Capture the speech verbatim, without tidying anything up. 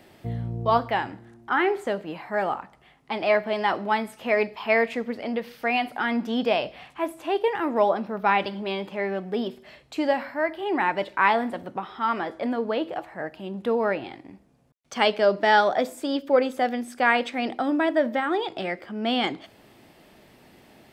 Welcome, I'm Sophie Herlock. An airplane that once carried paratroopers into France on D Day has taken a role in providing humanitarian relief to the hurricane-ravaged islands of the Bahamas in the wake of Hurricane Dorian. Tycho Bell, a C forty-seven Skytrain owned by the Valiant Air Command,